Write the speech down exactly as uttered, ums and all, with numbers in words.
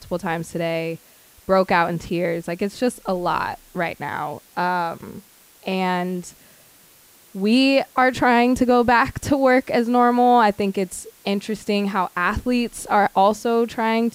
multiple times today, broke out in tears. Like, it's just a lot right now. Um, and we are trying to go back to work as normal. I think it's interesting how athletes are also trying